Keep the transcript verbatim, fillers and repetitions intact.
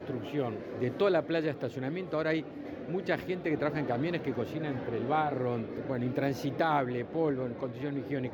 construcción de toda la playa de estacionamiento. Ahora hay mucha gente que trabaja en camiones que cocina entre el barro, bueno, intransitable, polvo, en condiciones higiénicas.